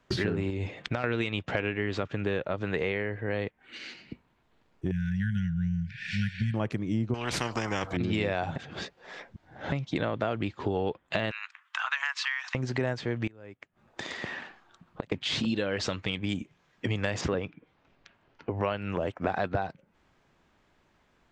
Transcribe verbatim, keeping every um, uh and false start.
really not really any predators up in the up in the air, right? Yeah, you're not wrong. Like being like an eagle or something, that'd be yeah. I think, you know, that would be cool. And the other answer, I think is a good answer, would be like like a cheetah or something. It'd be it'd be nice to like run like that at that